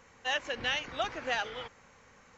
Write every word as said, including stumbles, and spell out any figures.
That's a nice, look at that little